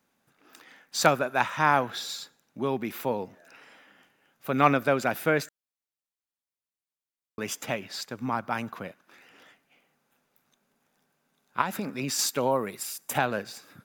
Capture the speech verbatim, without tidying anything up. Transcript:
so that the house will be full. For none of those I first this taste of my banquet. I think these stories tell us